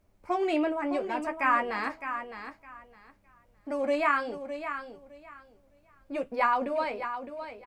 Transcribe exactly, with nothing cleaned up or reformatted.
พรุ่งนี้มันวันหยุดราชการนะรู้หรือยังรู้หรือยังหยุดยาวด้วยยาวด้วย